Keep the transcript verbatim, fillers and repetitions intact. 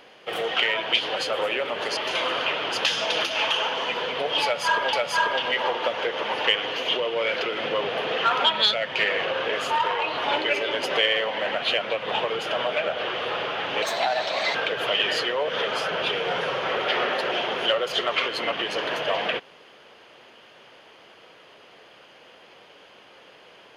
Algo que él mismo desarrolló, ¿no? Que es, es como, o sea, es como, o sea, es como muy importante como que el huevo dentro de un huevo. Uh-huh. O sea, que, este, que se le esté homenajeando a lo mejor de esta manera. Es, que falleció, es, que, la verdad es que una, es una pieza que está